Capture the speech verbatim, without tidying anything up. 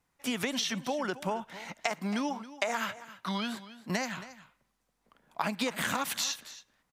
de vind symbolet på, at nu er Gud nær. Og han giver kraft